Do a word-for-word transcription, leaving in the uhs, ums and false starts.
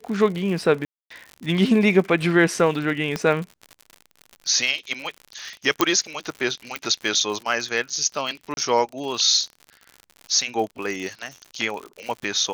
com o joguinho, sabe? Ninguém liga pra diversão do joguinho, sabe? Sim, e, mu- e é por isso que muita, pe- muitas pessoas mais velhas estão indo para os jogos single player, né? Que uma pessoa